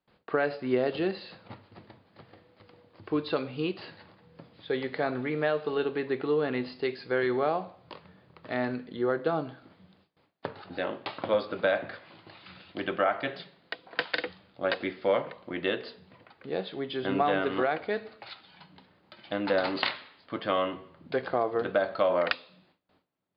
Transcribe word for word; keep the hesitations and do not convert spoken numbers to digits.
press the edges, put some heat so you can remelt a little bit the glue and it sticks very well, and you are done. Down, close the back with the bracket like before we did. Yes, we just and mount then, the bracket and then put on the cover, the back cover.